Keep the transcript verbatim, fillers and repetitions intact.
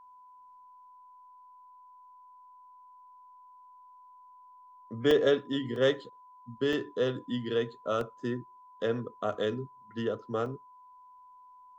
B L Y, B L Y A T M A N, Bliatman.